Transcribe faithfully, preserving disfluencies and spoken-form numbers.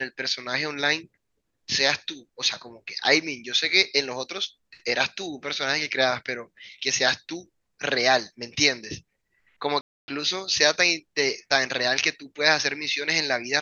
del personaje online seas tú. O sea, como que, I mean, yo sé que en los otros eras tú un personaje que creabas, pero que seas tú real, ¿me entiendes? Como que incluso sea tan, te- tan real que tú puedas hacer misiones en la vida